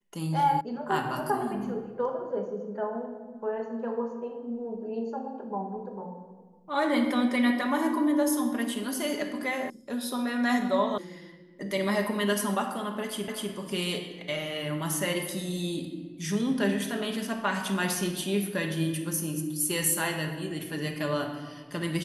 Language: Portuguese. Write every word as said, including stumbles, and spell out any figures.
É, Entendi. e nunca, Ah, nunca bacana. repetiu, todos esses. Então, foi assim que eu gostei muito. E eles são muito bons, muito bons. Olha, então eu tenho até uma recomendação pra ti. Não sei, é porque eu sou meio nerdola. Eu tenho uma recomendação bacana pra ti, pra ti, porque é uma série que junta justamente essa parte mais científica de, tipo assim, C S I da vida, de fazer aquela, aquela